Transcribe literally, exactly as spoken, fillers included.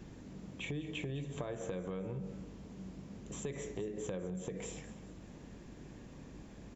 three three five seven six eight seven six.